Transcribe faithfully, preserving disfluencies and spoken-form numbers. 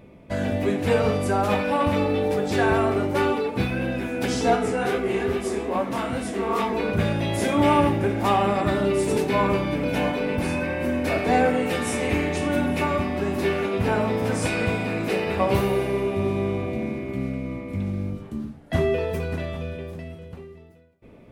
We built our home for child alone, a shelter into our mother's room, two open hearts, two wandering walls, barbarian siege will fumbling helplessly and cold.